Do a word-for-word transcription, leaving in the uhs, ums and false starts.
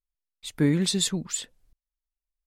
Spøgelseshus